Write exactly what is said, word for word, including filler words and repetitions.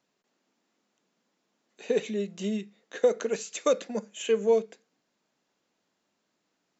элли ди как растет мой живот